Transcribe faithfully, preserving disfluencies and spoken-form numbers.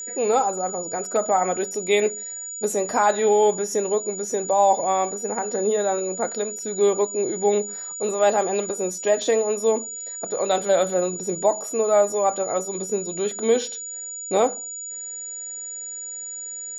Ne? Also einfach so ganz Körper einmal durchzugehen. Bisschen Cardio, bisschen Rücken, bisschen Bauch, äh, ein bisschen Hanteln hier, dann ein paar Klimmzüge, Rückenübungen und so weiter. Am Ende ein bisschen Stretching und so. Habt ihr, und dann vielleicht, vielleicht ein bisschen Boxen oder so. Habt dann alles so ein bisschen so durchgemischt. Ne?